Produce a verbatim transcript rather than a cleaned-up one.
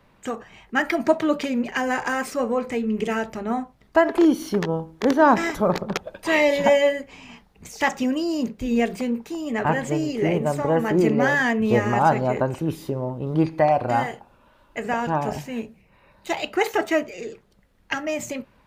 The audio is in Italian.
ma anche un popolo che im- alla- a sua volta è immigrato, no? Tantissimo, Eh, esatto. cioè, le- Stati Uniti, Argentina, Brasile, Argentina, insomma, Brasile, Germania, cioè Germania, che... tantissimo, Inghilterra. eh, esatto, Cioè, sì. Cioè, e questo, cioè, eh, a me è sempre